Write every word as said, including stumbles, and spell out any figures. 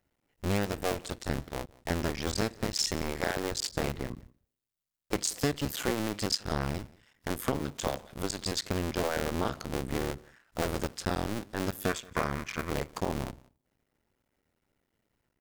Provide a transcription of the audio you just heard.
near the Volta Temple and the Giuseppe Sinigalia Stadium. It's thirty-three meters high, and from the top, visitors can enjoy a remarkable view over the town and the first branch of Lake Como.